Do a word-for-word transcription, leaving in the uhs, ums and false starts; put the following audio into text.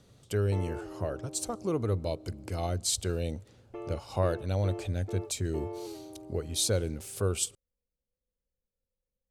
stirring your heart. Let's talk a little bit about the God stirring the heart. And I want to connect it to what you said in the first